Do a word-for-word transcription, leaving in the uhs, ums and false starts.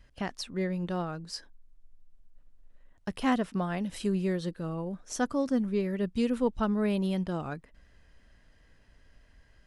Cats rearing dogs. A cat of mine, a few years ago, suckled and reared a beautiful Pomeranian dog.